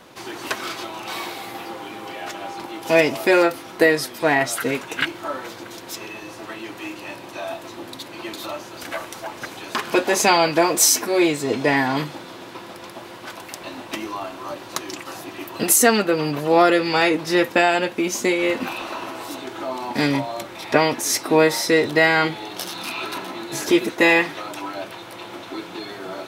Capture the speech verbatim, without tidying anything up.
Alright, fill up this plastic. Put this on, don't squeeze it down. And some of the water might drip out if you see it. And don't squish it down. Just keep it there.